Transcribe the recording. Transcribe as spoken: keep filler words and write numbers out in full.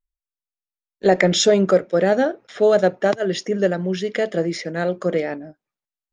La cançó incorporada fou adaptada a l'estil de la música tradicional coreana.